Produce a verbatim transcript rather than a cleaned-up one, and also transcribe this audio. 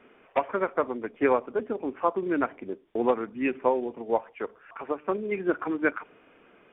Башка жактардан да келип атат да, жылкыны сатуу менен ак келет. Олар бие сабып отурууга убакыт жок. Казакстандын негизи кымыз